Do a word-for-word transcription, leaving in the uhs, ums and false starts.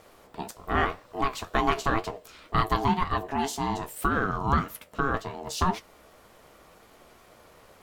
Okay, alright, next, uh, next item. Uh, the leader of Greece's far-left party, the Social...